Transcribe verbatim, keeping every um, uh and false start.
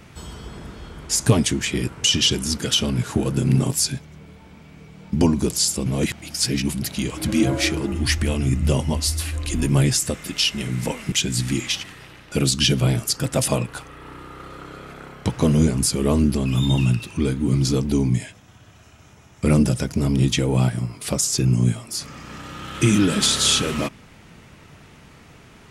Skończył się, przyszedł zgaszony chłodem nocy. Bulgot sto Neufpichzejlundki odbijał się od uśpionych domostw, kiedy majestatycznie wolno przez wieś, rozgrzewając katafalka. Pokonując rondo, na moment uległem zadumie. Ronda tak na mnie działają, fascynując. Ileż trzeba